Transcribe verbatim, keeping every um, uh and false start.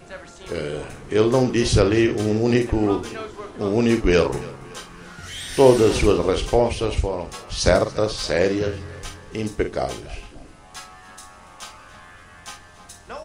É, ele não disse ali um único, um único erro. Todas as suas respostas foram certas, sérias, impecáveis.